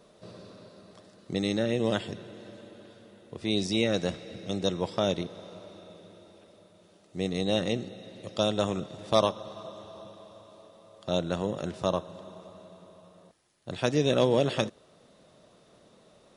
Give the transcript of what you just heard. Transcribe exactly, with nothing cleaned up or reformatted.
من إناء واحد. وفيه زيادة عند البخاري من إناء يقال له الفرق، قال له الفرق. الحديث الأول حديث